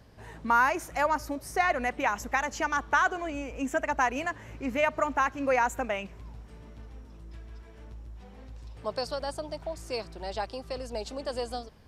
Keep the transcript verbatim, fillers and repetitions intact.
Mas é um assunto sério, né, Piastri? O cara tinha matado no, em Santa Catarina e veio aprontar aqui em Goiás também. Uma pessoa dessa não tem conserto, né? Já que, infelizmente, muitas vezes